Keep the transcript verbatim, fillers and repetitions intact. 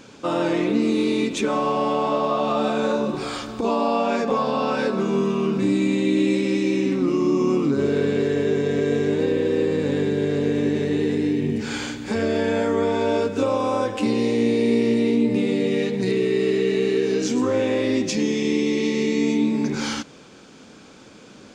Tiny child, bye bye luli lule. Herod the king in his raging